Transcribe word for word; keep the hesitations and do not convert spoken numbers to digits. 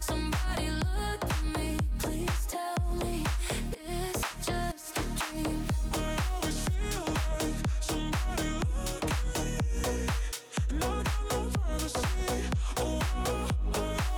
Somebody look at me, please tell me, is it just a dream? I always feel like somebody look at me, and I got no privacy. Oh, I